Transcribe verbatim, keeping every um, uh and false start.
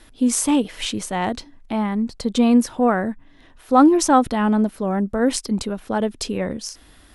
"He's safe," she said, and, to Jane's horror, flung herself down on the floor and burst into a flood of tears.